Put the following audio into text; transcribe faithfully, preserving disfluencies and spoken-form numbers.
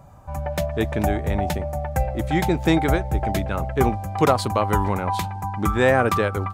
It can do anything. If you can think of it, it can be done. It'll put us above everyone else. Without a doubt, it'll